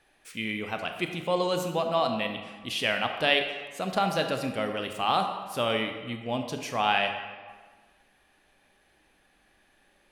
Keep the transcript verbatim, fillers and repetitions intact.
You, you'll have like fifty followers and whatnot, and then you share an update. Sometimes that doesn't go really far. So you want to try